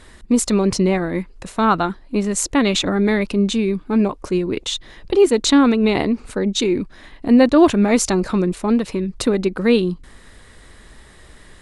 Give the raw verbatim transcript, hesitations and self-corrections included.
Mister Montenero, the father, is a Spanish or American Jew, I'm not clear which, but he's a charming man for a Jew, and the daughter most uncommon fond of him, to a degree.